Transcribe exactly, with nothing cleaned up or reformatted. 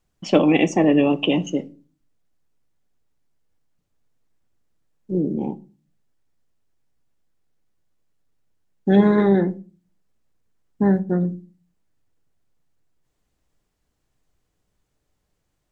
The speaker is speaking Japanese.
証明されるわけやし。いいね。うん。うん、うん。